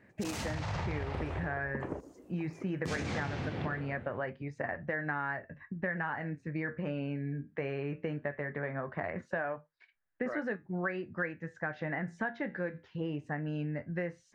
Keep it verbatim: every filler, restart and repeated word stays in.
patients too, because you see the breakdown of the cornea, but like you said, they're not they're not in severe pain. They think that they're doing okay. So this right. was a great, great discussion and such a good case. I mean, this